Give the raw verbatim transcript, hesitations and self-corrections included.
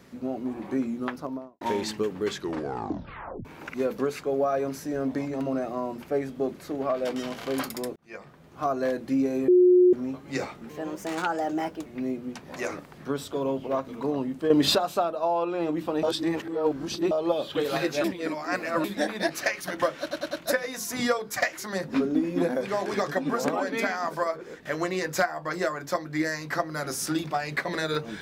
you want me to be, you know what I'm talking about? Um, Facebook Briscoe Y. Yeah, Briscoe Y M C M B. I'm on that um Facebook too. Holla at me on Facebook. Yeah. Holla at D A me. Yeah. You feel what I'm saying? Holla at Mackie. You need me. Yeah. Briscoe though, like a goon. You feel me? Shots out to all in. We finna hit this, bro. We shit all up. Straight like that. You know, I never. You need to text me, bro. Tell your C E O text me. Believe that. We gonna we gonna come Briscoe in town, bro. And when he in town, bro, he already told me D I ain't coming out of sleep. I ain't coming out of